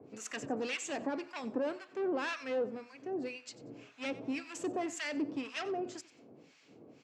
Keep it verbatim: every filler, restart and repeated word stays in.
dos cascavelenses acaba encontrando por lá mesmo, é muita gente. E aqui você percebe que realmente